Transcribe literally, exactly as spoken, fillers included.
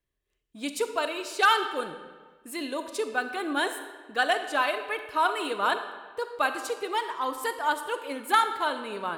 یہ چھ پریشان کن ز لوٗکھ چھ بنٛکن منٛز غلط جاین پٮ۪ٹھ تھاونہٕ یوان تہٕ پتہٕ چھ تمن اوسط آسنک الزام کھالنہٕ یوان۔